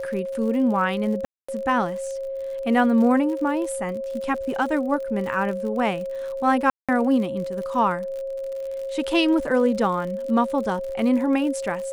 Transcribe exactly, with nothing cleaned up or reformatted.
carried food and wine in the bags of ballast, and on the morning of my ascent he kept the other workmen out of the way while I got Arowhena into the car. She came with early dawn, muffled up and in her maid's dress,